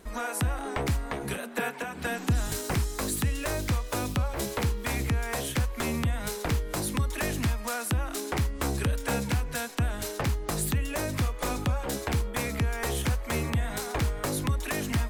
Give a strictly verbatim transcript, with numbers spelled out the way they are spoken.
Глаза, гра-та-та-та-та. Стреляй, па-па-па, убегаешь от меня. Смотришь мне в глаза, гра-та-та-та-та. Стреляй, па-па-па, убегаешь от меня. Смотришь мне